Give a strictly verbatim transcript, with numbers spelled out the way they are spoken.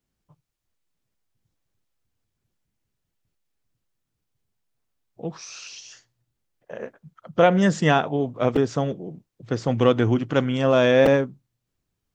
Oxi. É, para mim, assim, a, o- a versão, a versão Brotherhood, para mim, ela é